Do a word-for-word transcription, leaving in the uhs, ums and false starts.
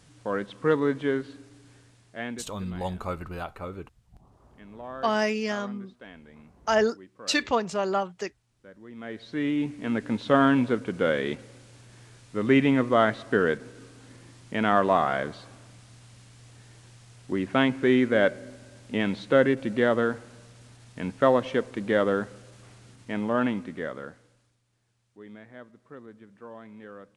for its privileges and its on long COVID without COVID. I um I two points I love that that we may see in the concerns of today the leading of thy Spirit in our lives. We thank thee that in study together, in fellowship together, in learning together, we may have the privilege of drawing nearer